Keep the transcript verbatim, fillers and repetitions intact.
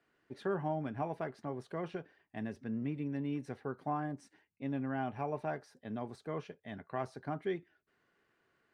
It's her home in Halifax, Nova Scotia, and has been meeting the needs of her clients in and around Halifax and Nova Scotia and across the country